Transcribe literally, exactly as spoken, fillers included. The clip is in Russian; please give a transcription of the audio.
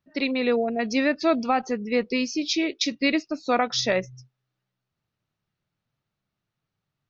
три миллиона девятьсот двадцать две тысячи четыреста сорок шесть.